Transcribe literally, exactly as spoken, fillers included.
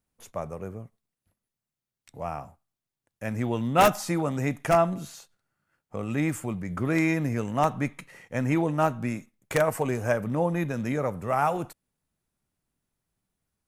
by the river. Wow. And he will not see when the heat comes. Her leaf will be green. He'll not be, and he will not be careful. He'll have no need in the year of drought.